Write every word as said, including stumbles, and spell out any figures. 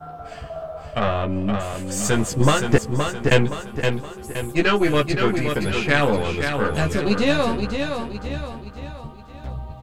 Um, um, since Monday, Monday, and, and, and you know we love to you know, go deep in the shallow on this program. That's what we do. We do. We do. We do.